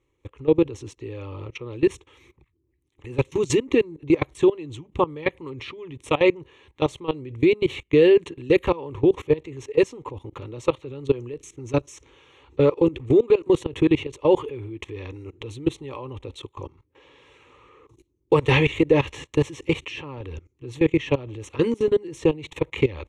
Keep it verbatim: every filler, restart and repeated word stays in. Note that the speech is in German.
Herr Knobbe, das ist der Journalist, der sagt, wo sind denn die Aktionen in Supermärkten und Schulen, die zeigen, dass man mit wenig Geld lecker und hochwertiges Essen kochen kann? Das sagt er dann so im letzten Satz. Und Wohngeld muss natürlich jetzt auch erhöht werden. Das müssen ja auch noch dazu kommen. Und da habe ich gedacht, das ist echt schade. Das ist wirklich schade. Das Ansinnen ist ja nicht verkehrt.